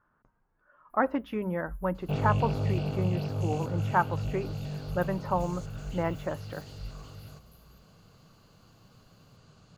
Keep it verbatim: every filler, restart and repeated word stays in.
Arthur Junior went to Chapel Street Junior School in Chapel Street, Levenshulme, Manchester.